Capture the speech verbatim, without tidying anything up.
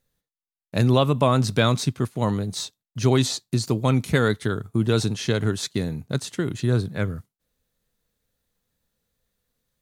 And Lovabond's bouncy performance, Joyce is the one character who doesn't shed her skin. That's true. She doesn't ever.